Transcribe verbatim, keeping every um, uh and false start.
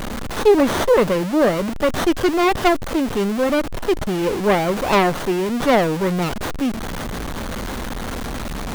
She was sure they would, but she could not help thinking what a pity it was Elsie and Joe were not speaking.